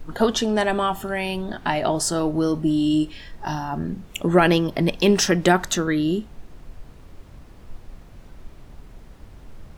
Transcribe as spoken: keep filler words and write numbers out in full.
coaching that I'm offering. I also will be um, running an introductory